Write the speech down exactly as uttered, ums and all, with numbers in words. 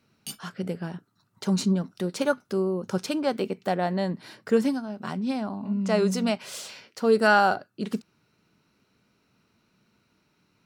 아, 그 내가 정신력도 체력도 더 챙겨야 되겠다라는 그런 생각을 많이 해요. 음. 자, 요즘에 저희가 이렇게